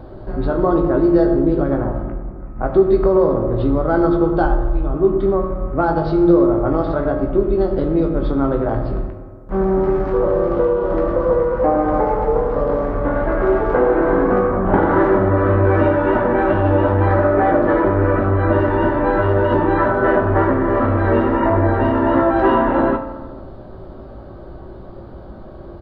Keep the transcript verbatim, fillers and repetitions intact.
Fisarmonica leader di Mirla Canale. A tutti coloro che ci vorranno ascoltare fino all'ultimo, vada sin d'ora la nostra gratitudine e il mio personale grazie.